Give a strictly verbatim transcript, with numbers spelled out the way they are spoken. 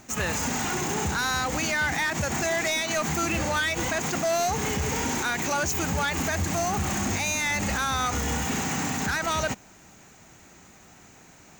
Uh, we are at the third annual Food and Wine Festival, uh, Columbus Food and Wine Festival, and um, I'm all about